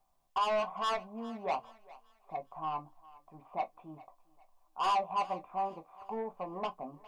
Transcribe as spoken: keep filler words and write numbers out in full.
"I'll have you yet," said Tom, through set teeth. "I haven't trained at school for nothing."